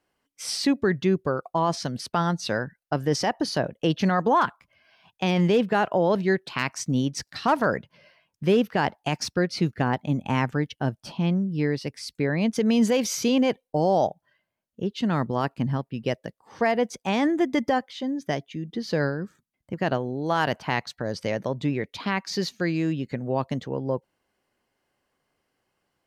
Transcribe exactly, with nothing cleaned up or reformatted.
super duper awesome sponsor of this episode, H and R Block. And they've got all of your tax needs covered. They've got experts who've got an average of ten years experience. It means they've seen it all. H and R Block can help you get the credits and the deductions that you deserve. They've got a lot of tax pros there. They'll do your taxes for you. You can walk into a local